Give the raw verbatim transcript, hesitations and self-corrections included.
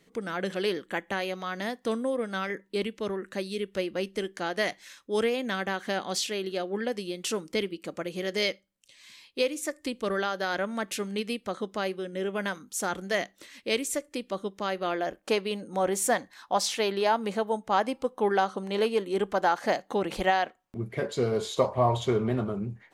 நாடுகளில் கட்டாயமான தொன்னூறு நாள் எரிபொருள் கையிருப்பை வைத்திருக்காத ஒரே நாடாக ஆஸ்திரேலியா உள்ளது என்றும் தெரிவிக்கப்படுகிறது. எரிசக்தி பொருளாதாரம் மற்றும் நிதி பகுப்பாய்வு நிறுவனம் சார்ந்த எரிசக்தி பகுப்பாய்வாளர் கெவின் மொரிசன் ஆஸ்திரேலியா மிகவும் பாதிப்புக்குள்ளாகும் நிலையில் இருப்பதாக கூறுகிறார். We've kept uh, stockpiles to a minimum